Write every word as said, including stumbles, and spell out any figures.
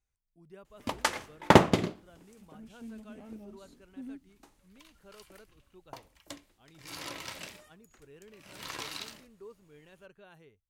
उद्यापासून वर्तमानपत्रांनी माझ्या सकाळची सुरुवात करण्यासाठी मी खरोखरच उत्सुक आहे आणि हे आणि प्रेरणेचा दैनंदिन डोस मिळण्यासारखं आहे.